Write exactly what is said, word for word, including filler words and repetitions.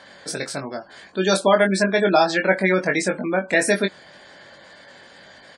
Selection होगा। तो जो स्पॉट एडमिशन का जो लास्ट डेट रखा गया वो थर्टी सितंबर। कैसे फिर